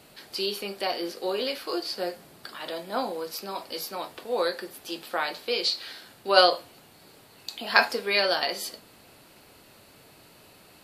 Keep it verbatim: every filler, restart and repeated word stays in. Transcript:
Do you think that is oily food? Like, I don't know. It's not. It's not pork. It's deep fried fish. Well, you have to realize